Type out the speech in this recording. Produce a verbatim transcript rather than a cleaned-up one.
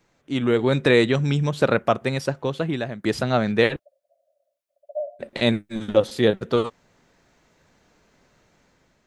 y luego entre ellos mismos se reparten esas cosas y las empiezan a vender en los ciertos